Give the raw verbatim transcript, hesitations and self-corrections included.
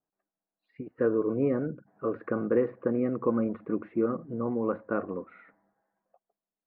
Si s'adormien, els cambrers tenien com a instrucció no molestar-los.